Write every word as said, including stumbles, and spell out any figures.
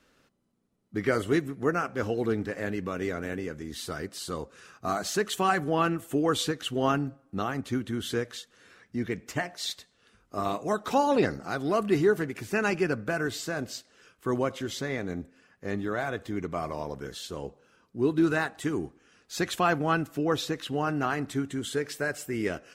because we've, we're not beholden to anybody on any of these sites. So uh, six five one, four six one, nine two two six. You could text uh, or call in. I'd love to hear from you because then I get a better sense for what you're saying and, and your attitude about all of this. So we'll do that too. six five one, four six one, nine two two six. That's the uh,